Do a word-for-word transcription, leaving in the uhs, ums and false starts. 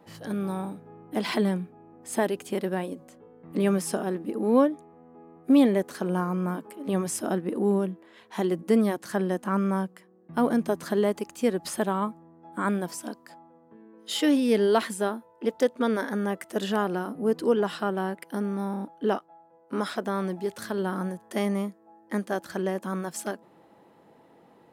إنه الحلم صار كتير بعيد. اليوم السؤال بيقول مين اللي تخلى عنك؟ اليوم السؤال بيقول هل الدنيا تخلت عنك أو أنت تخليت كتير بسرعة عن نفسك؟ شو هي اللحظة اللي بتتمنى أنك ترجع لها وتقول لحالك أنه لا، ما حدا بيتخلى عن التاني، أنت تخليت عن نفسك؟